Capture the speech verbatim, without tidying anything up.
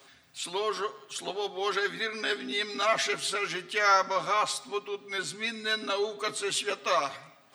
Слово Боже вірне, в нім наше все життя, багатство тут незмінне, наука – це свята.